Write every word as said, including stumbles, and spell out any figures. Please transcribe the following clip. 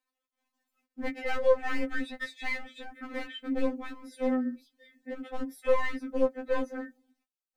Many yellow fibers exchanged information about windstorms and told stories about the desert.